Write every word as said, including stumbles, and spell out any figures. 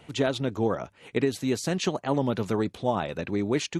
Jasna Gora, it is the essential element of the reply that we wish to